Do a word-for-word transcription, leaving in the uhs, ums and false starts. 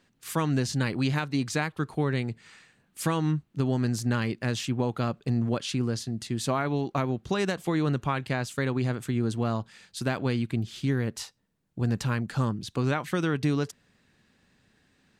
from this night. We have the exact recording from the woman's night as she woke up and what she listened to. So I will I will play that for you in the podcast. Fredo, we have it for you as well. So that way you can hear it when the time comes. But without further ado, let's...